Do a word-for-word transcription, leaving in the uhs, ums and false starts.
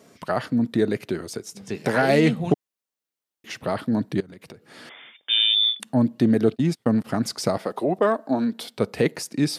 Sprachen und Dialekte übersetzt. dreihundert Sprachen und Dialekte. Und die Melodie ist von Franz Xaver Gruber und der Text ist